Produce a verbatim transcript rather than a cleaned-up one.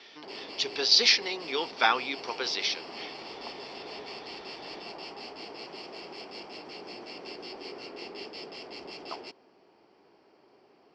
to positioning your value proposition.